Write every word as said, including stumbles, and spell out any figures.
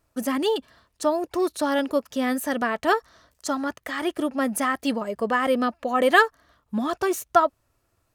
जानी चौथो चरणको क्यान्सरबाट चमत्कारिक रूपमा जाती भएको बारेमा पढेर म त स्तब्ध